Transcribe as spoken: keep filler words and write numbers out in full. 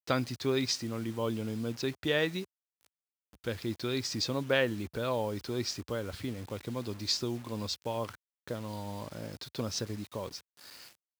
tanti turisti non li vogliono in mezzo ai piedi, perché i turisti sono belli, però i turisti poi alla fine in qualche modo distruggono, sporcano, eh, tutta una serie di cose.